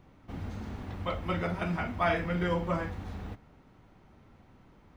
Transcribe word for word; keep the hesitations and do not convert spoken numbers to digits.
มันกระทันหันไปมันเร็วไป